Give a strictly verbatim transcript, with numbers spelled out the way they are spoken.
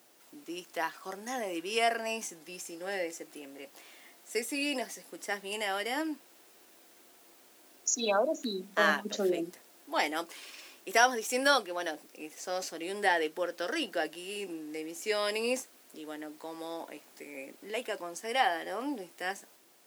de esta jornada de viernes diecinueve de septiembre. Ceci, ¿nos escuchás bien ahora? Sí, ahora sí. Ah, perfecto. Bien. Bueno, estábamos diciendo que, bueno, sos oriunda de Puerto Rico, aquí de Misiones, y bueno, como este, laica consagrada, ¿no? Estás